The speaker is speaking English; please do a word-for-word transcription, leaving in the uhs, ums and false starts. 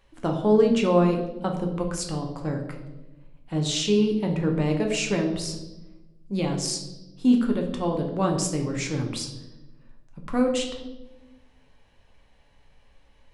the holy joy of the bookstall clerk, as she and her bag of shrimps, yes, he could have told at once they were shrimps, approached